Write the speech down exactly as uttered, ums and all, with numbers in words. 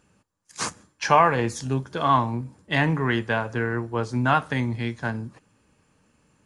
Charles looked on, angry that there was nothing he could